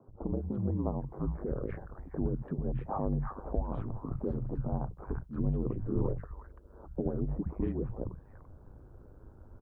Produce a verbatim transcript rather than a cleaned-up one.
Let's mount the cherry to which to which harness the swan instead of the bat, generally through it, away securely with him.